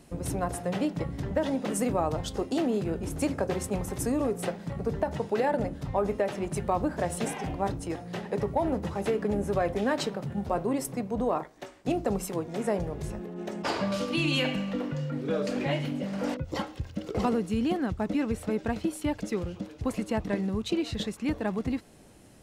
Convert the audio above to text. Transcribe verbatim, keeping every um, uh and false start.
В восемнадцатом веке даже не подозревала, что имя ее и стиль, который с ним ассоциируется, будут так популярны у обитателей типовых российских квартир. Эту комнату хозяйка не называет иначе, как помпадуристый будуар. Им-то мы сегодня и займемся. Привет! Здравствуйте! Володя и Лена по первой своей профессии актеры. После театрального училища шесть лет работали в